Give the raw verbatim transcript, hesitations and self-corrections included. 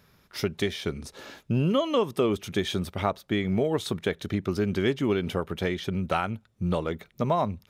traditions. None of those traditions perhaps being more subject to people's individual interpretation than Nullig na mBan.